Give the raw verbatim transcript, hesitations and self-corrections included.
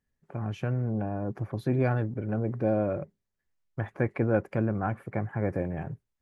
فعشان آه، تفاصيل يعني البرنامج ده محتاج كده اتكلم معاك في كام حاجة تاني يعني.